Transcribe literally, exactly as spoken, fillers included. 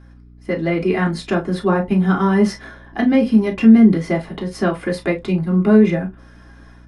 said Lady Anstruthers, wiping her eyes, and making a tremendous effort at self-respecting composure.